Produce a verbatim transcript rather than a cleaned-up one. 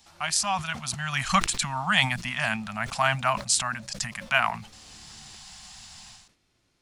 I saw that it was merely hooked to a ring at the end, and I climbed out and started to take it down.